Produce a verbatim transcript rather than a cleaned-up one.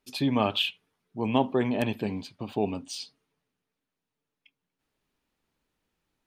too much will not bring anything to performance.